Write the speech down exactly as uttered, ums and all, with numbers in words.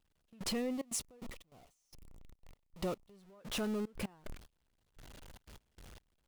He turned and spoke to us. Doctors watch on the lookout.